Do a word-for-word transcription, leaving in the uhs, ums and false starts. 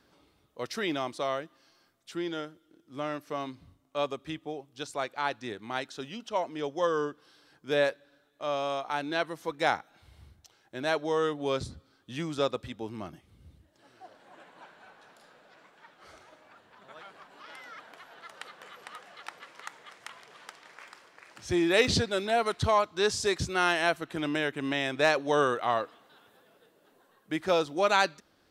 or Trina, I'm sorry. Trina learned from other people just like I did, Mike. So you taught me a word that uh, I never forgot. And that word was use other people's money. See, they should have never taught this six nine African-American man that word, Art. Because what I